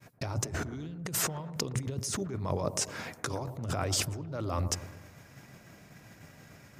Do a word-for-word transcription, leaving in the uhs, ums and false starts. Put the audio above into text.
Er hatte Höhlen geformt und wieder zugemauert. Grottenreich Wunderland.